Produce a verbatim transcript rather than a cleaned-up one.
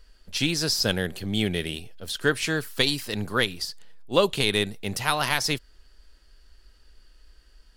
Jesus-centered community of Scripture, faith, and grace located in Tallahassee,